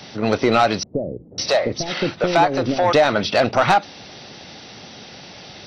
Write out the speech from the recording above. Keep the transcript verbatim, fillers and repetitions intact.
with the United States. The fact that, the fact that Ford damaged and perhaps